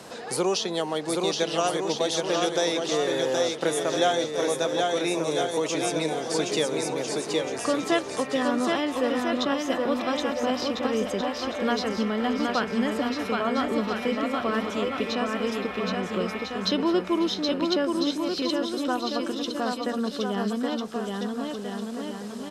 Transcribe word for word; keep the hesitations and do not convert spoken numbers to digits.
Зрушення в майбутній державі, побачити людей, які представляють молоде покоління і хочуть змін суттєвих змін. Концерт «Океану Ельзи» розпочався о двадцять першій тридцять. Наша знімальна група не зафіксувала логотипів партії під час виступу групи. Чи були порушення під час зустрічі Святослава Вакарчука з тернополянами?